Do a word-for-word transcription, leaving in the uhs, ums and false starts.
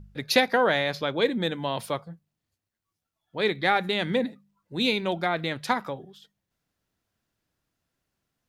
to check her ass. Like, wait a minute, motherfucker. Wait a goddamn minute. We ain't no goddamn tacos.